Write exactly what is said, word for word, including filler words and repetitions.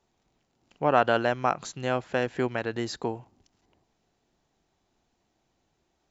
what are the landmarks near Fairfield Methodist School